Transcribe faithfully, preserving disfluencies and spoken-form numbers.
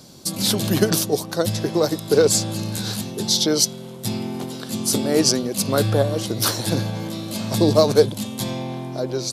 It's a beautiful country like this. It's just, it's amazing. It's my passion. I love it. I just